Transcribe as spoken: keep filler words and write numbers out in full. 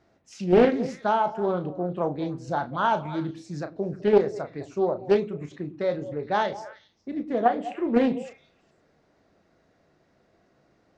Se ele está atuando contra alguém desarmado e ele precisa conter essa pessoa dentro dos critérios legais, ele terá instrumentos